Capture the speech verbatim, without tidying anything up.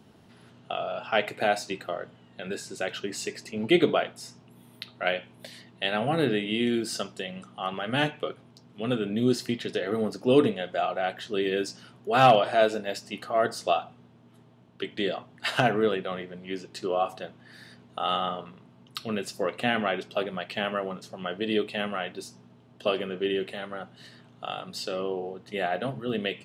uh, high capacity card, and this is actually sixteen gigabytes, right? And I wanted to use something on my MacBook. One of the newest features that everyone's gloating about actually is, wow, it has an S D card slot. Big deal. I really don't even use it too often. Um, when it's for a camera, I just plug in my camera. When it's for my video camera, I just plug in the video camera. Um, so yeah, I don't really make